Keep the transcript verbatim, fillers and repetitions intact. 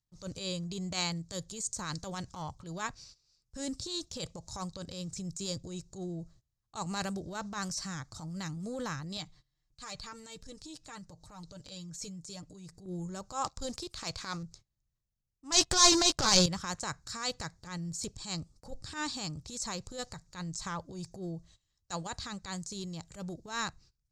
ตนเองดินแดนเตอร์กิสถานตะวันออกหรือว่าพื้นที่เขตปกครองตนเองซินเจียงอุยกูร์ออกมาระบุว่าบางฉากของหนังมู่หลานเนี่ยถ่ายทำในพื้นที่การปกครองตนเองซินเจียงอุยกูร์แล้วก็พื้นที่ถ่ายทำไม่ใกล้ไม่ไกลนะคะจากค่ายกักกันสิบแห่งคุกห้าแห่งที่ใช้เพื่อกักกันชาวอุยกูร์แต่ว่าทางการจีนเนี่ยระบุว่า